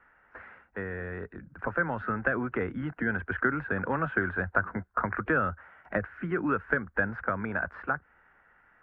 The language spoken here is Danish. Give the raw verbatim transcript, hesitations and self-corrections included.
Øh, for fem år siden, der udgav I, Dyrenes Beskyttelse, en undersøgelse, der konkluderede, at fire ud af fem danskere mener, at slagt